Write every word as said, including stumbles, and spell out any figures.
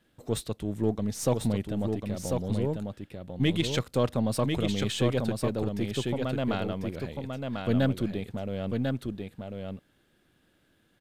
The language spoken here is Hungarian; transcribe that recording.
szórakoztató vlog, ami szakmai tematikában mozog, mégiscsak tartalmaz akkora mélységet, hogy például TikTokon már nem állna meg a helyét. Vagy nem tudnék már olyan, vagy nem tudnék már olyan